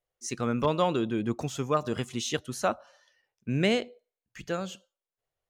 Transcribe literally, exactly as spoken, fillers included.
c'est quand même bandant de, de, de concevoir, de réfléchir tout ça. Mais putain, je,